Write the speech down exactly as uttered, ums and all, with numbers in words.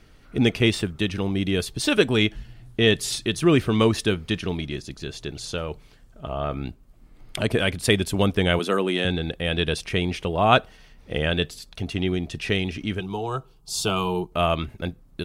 In the case of digital media specifically, it's it's really for most of digital media's existence. So um, I could, I could say that's one thing I was early in, and, and it has changed a lot, and it's continuing to change even more. So um, and